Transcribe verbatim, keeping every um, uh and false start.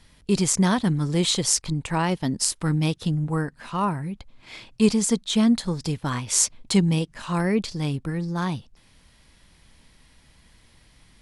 It is not a malicious contrivance for making work hard. It is a gentle device to make hard labor light.